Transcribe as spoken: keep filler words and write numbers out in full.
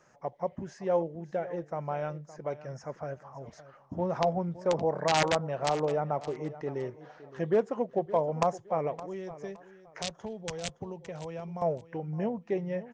phaposi ya ho ruta e tsamayang sebakeng sa Five House ha ho ntse ho ralwa meralo ya nako e telele. Re boetse re kopa hore masepala o etse tlhatlhobo ya polokeho ya maoto mme o kenye